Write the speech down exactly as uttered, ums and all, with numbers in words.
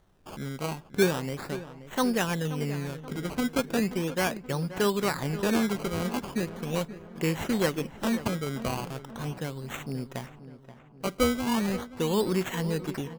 그 안에서 성장하는 능력, 그리고 선택한 기회가 영적으로 안전한 곳이라는 확신을 통해 내 실력이 향상된다라고 강조하고 있습니다. 어떤 상황에서도 우리 자녀들이